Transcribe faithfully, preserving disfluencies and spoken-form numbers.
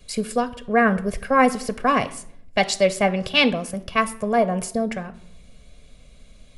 who flocked round with cries of surprise, fetched their seven candles, and cast the light on Snowdrop.